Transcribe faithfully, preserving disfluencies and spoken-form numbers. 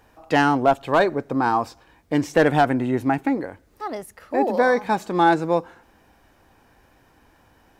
down, left to right with the mouse instead of having to use my finger. That is cool. It's very customizable.